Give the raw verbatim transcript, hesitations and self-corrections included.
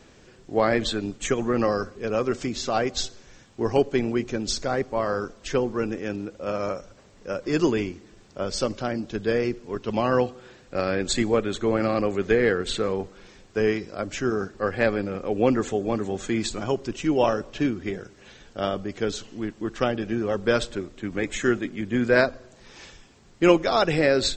wives and children are at other feast sites. We're hoping we can Skype our children in uh, uh, Italy uh, sometime today or tomorrow uh, and see what is going on over there. So they, I'm sure, are having a, a wonderful, wonderful feast. And I hope that you are too here uh, because we, we're trying to do our best to, to make sure that you do that. You know, God has